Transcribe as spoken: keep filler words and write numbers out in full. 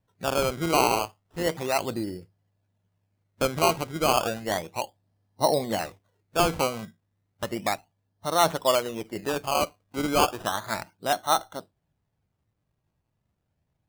นเรศวรธิดาเทพยวดีเป็นพระราชธิดาองค์ใหญ่เพราะพระองค์ใหญ่ได้ทรงปฏิบัติพระราชกรณียกิจด้วยพระวิริยะอุตสาหะและพระ